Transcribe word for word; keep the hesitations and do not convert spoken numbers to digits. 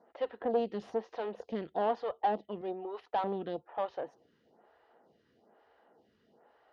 Typically, the systems can also add or remove downloader processes.